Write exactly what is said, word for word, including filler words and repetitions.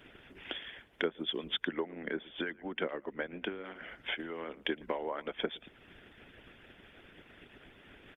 dass es uns gelungen ist, sehr gute Argumente für den Bau einer festen